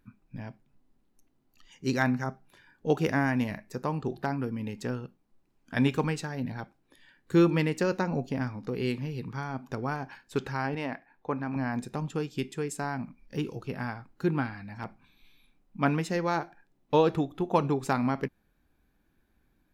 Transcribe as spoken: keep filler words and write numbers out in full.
นะครับอีกอันครับ โอ เค อาร์ เนี่ยจะต้องถูกตั้งโดย Manager อันนี้ก็ไม่ใช่นะครับคือ Manager ตั้ง โอ เค อาร์ ของตัวเองให้เห็นภาพแต่ว่าสุดท้ายเนี่ยคนทำงานจะต้องช่วยคิดช่วยสร้างไอ้ โอ เค อาร์ ขึ้นมานะครับมันไม่ใช่ว่าเออถูกทุกคนถูกสั่งมาเป็น